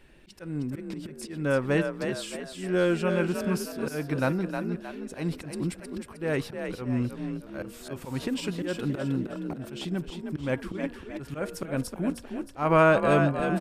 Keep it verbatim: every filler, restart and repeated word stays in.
dann wirklich jetzt hier in der Welt des Spielejournalismus äh, gelandet bin, ist eigentlich ganz unspektakulär. Ich habe ähm, so vor mich hin studiert und dann an verschiedenen Punkten gemerkt, hui, das läuft zwar ganz gut, aber ähm,